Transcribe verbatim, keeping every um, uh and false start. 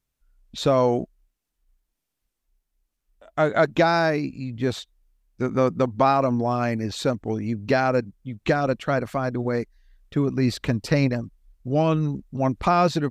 So a, a guy, you just, the, the, the bottom line is simple. You've got to, you've got to try to find a way to at least contain him. One, one positive